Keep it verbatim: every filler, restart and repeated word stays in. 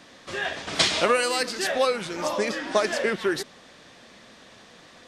Everybody likes explosions. These light tubes are